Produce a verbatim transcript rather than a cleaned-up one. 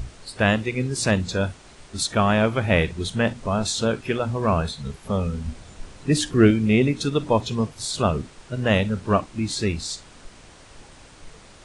Standing in the centre, the sky overhead was met by a circular horizon of foam. This grew nearly to the bottom of the slope, and then abruptly ceased.